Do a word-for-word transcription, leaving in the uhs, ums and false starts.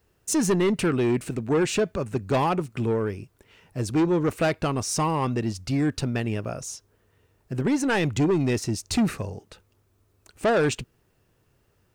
This is an interlude for the worship of the God of glory, as we will reflect on a psalm that is dear to many of us. And the reason I am doing this is twofold. First,